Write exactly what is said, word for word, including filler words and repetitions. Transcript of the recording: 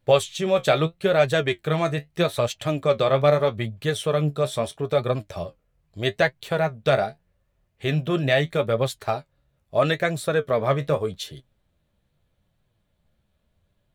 ପଶ୍ଚିମ ଚାଲୁକ୍ୟ ରାଜା ବିକ୍ରମାଦିତ୍ୟ ଷଷ୍ଠଙ୍କ ଦରବାରର ବିଜ୍ଞେଶ୍ୱରଙ୍କ ସଂସ୍କୃତ ଗ୍ରନ୍ଥ ମିତାକ୍ଷରା ଦ୍ୱାରା ହିନ୍ଦୁ ନ୍ୟାୟିକ ବ୍ୟବସ୍ଥା ଅନେକାଂଶରେ ପ୍ରଭାବିତ ହୋଇଛି ।